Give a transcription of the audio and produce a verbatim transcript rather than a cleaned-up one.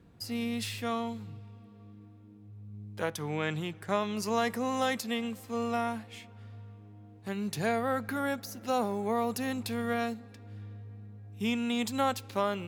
He's shown that when he comes like lightning flash and terror grips the world in dread, he need not pun